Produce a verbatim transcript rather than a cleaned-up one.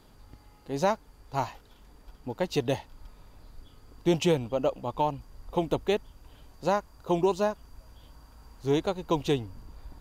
cái rác thải một cách triệt để, tuyên truyền vận động bà con không tập kết rác, không đốt rác dưới các cái công trình